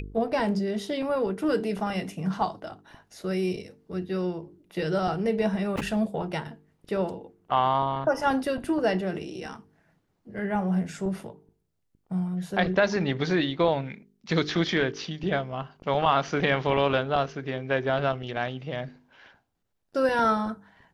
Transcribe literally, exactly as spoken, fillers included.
我感觉是因为我住的地方也挺好的，所以我就觉得那边很有生活感，就好啊。像就住在这里一样，让我很舒服。嗯，所哎，以但是你不是一共就出去了七天吗？罗马四天，佛罗伦萨四天，再加上米兰一天。对啊，